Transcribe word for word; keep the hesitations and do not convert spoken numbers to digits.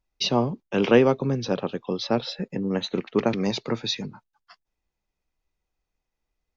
Amb això, el rei va començar a recolzar-se en una estructura més professional.